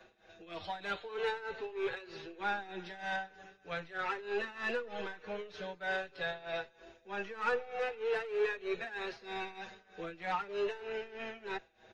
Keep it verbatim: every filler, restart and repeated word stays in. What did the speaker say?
وخلقناكم أزواجا وجعلنا نومكم سباتا وجعلنا الليل لباسا وجعلنا